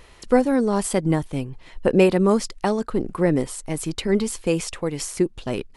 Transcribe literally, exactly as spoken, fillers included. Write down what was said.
The brother-in-law said nothing, but made a most eloquent grimace as he turned his face toward his soup plate.